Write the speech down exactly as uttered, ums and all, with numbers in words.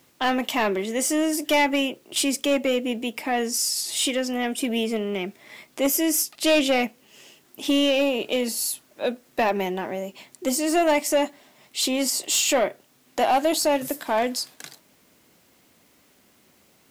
I'm a cabbage. This is Gabby. She's gay baby because she doesn't have two B's in her name. This is J J. He is a Batman, not really. This is Alexa. She's short. The other side of the cards